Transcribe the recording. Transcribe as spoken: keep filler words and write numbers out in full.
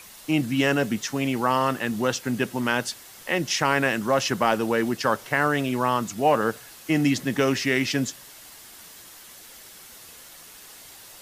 in Vienna between Iran and Western diplomats, and China and Russia, by the way, which are carrying Iran's water in these negotiations.